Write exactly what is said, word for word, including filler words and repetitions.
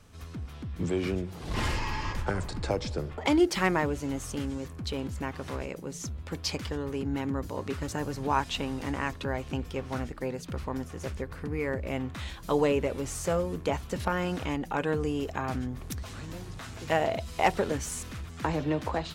Vision. I have to touch them. Anytime I was in a scene with James McAvoy, it was particularly memorable because I was watching an actor, I think, give one of the greatest performances of their career in a way that was so death-defying and utterly um, uh, effortless. I have no question